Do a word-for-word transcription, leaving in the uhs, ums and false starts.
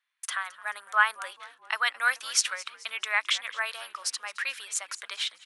Time, running blindly, I went northeastward in a direction at right angles to my previous expedition.